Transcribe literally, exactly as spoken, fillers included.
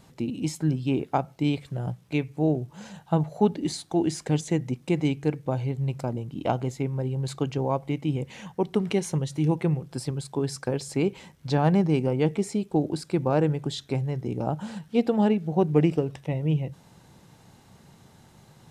थी, इसलिए आप देखना कि वो हम खुद इसको इस घर से धक्के देकर बाहर निकालेंगी। आगे से मरियम इसको जवाब देती है, और तुम क्या समझती हो कि मुर्तसिम इसको इस घर से जाने देगा या किसी को उसके बारे में कुछ कहने देगा? ये तुम्हारी बहुत बड़ी गलतफहमी है।